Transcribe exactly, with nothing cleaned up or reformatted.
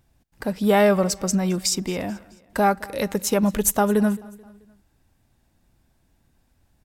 как я его распознаю в себе, как эта тема представлена в...